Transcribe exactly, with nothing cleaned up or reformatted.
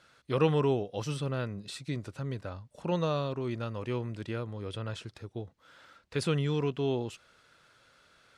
여러모로 어수선한 시기인 듯합니다. 코로나로 인한 어려움들이야 뭐 여전하실 테고 대선 이후로도